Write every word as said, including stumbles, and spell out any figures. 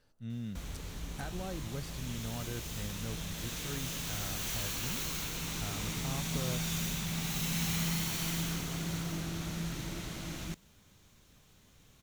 Mm. Adelaide, Western United and Melbourne Victory uh, had wins. Uh, Macarthur...